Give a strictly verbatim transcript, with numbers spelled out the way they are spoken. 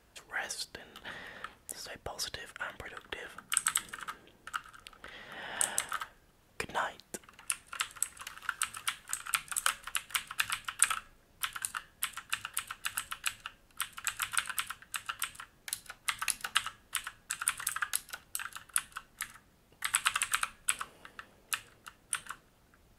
rest and stay positive and productive. Good night.